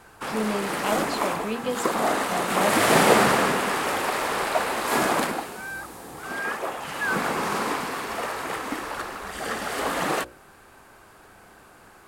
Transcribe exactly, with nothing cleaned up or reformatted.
He named Alex Rodriguez Park at Mark.